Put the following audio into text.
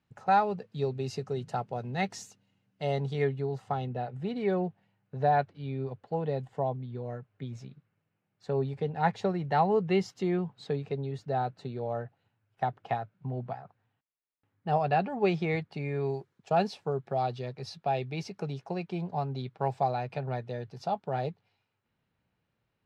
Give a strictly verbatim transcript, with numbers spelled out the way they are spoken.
cloud, you'll basically tap on next, and here you'll find that video that you uploaded from your P C. So you can actually download this too, so you can use that to your CapCut mobile. Now another way here to transfer project is by basically clicking on the profile icon right there at the top right.